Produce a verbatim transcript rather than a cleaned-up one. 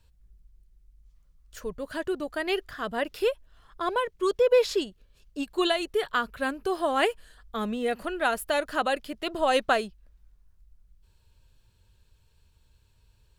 ছোটখাটো দোকানের খাবার খেয়ে আমার প্রতিবেশী ইকোলাইতে আক্রান্ত হওয়ায় আমি এখন রাস্তার খাবার খেতে ভয় পাই।